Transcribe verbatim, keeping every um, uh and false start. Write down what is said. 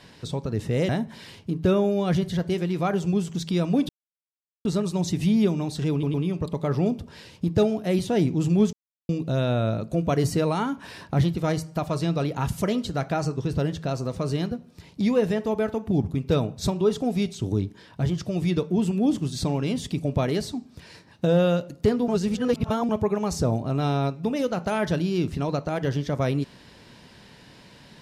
O pessoal está de férias, né? Então, a gente já teve ali vários músicos que há muitos anos não se viam, não se reuniam para tocar junto. Então, é isso aí. Os músicos vão uh, comparecer lá. A gente vai estar fazendo ali à frente da casa, do restaurante Casa da Fazenda. E o evento é aberto ao público. Então, são dois convites, Rui. A gente convida os músicos de São Lourenço que compareçam. Uh, tendo umas dividindo na programação. Na, no meio da tarde, ali, final da tarde, a gente já vai iniciar